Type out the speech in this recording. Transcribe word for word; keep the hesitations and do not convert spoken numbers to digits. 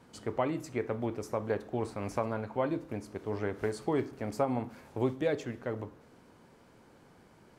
политики, это будет ослаблять курсы национальных валют, в принципе, это уже и происходит, тем самым выпячивать как бы